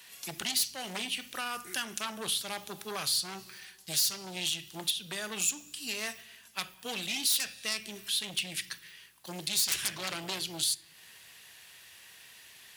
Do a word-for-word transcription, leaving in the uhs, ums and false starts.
e principalmente para tentar mostrar à população de São Luís de Pontes Belos o que é a polícia técnico-científica. Como disse agora mesmo